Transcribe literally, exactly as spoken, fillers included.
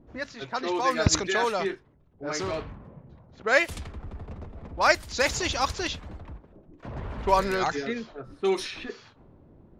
vierzig, kann ich bauen, der ist Controller. Oh mein Gott. Spray? White, sechzig, achtzig? zweihundert. So shit.